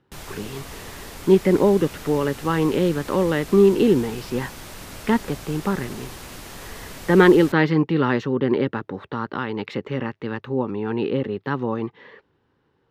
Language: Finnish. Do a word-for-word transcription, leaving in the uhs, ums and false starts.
Niiden oudot puolet vain eivät olleet niin ilmeisiä. Kätkettiin paremmin. Tämän iltaisen tilaisuuden epäpuhtaat ainekset herättivät huomioni eri tavoin,